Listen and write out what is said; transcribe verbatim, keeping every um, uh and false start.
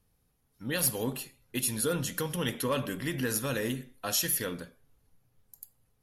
Meersbrook est une zone du canton électoral de Gliders Valley à Sheffield.